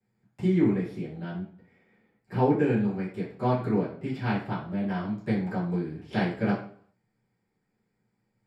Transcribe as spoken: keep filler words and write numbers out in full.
ที่อยู่ในเสียงนั้นเขาเดินลงไปเก็บก้อนกรวดที่ชายฝั่งแม่น้ำเต็มกำมือใส่กระ